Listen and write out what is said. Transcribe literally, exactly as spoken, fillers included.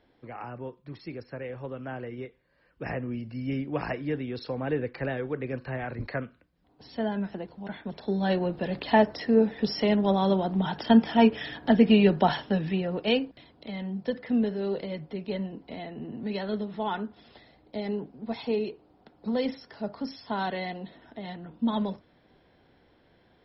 magacaabo dugsiga sare ee Hodan Naaleeye waxaan weydiiyay waxa iyada iyo Soomaalida kale ay uga dhigan tahay arrinkan. السلام عليكم ورحمة الله وبركاته. حسين والله واد mahadsantahay adiga iyo bahda V O A and dadka madow ee degan magaalada Vaughan and waxay place ka ku saareen maamul